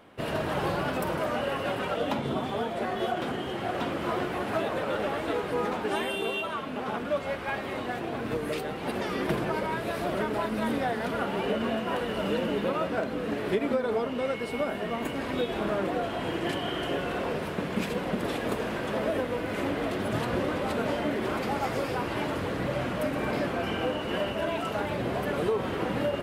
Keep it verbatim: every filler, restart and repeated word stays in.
फेरि गएर गरौँ न त्यसो भए हेलो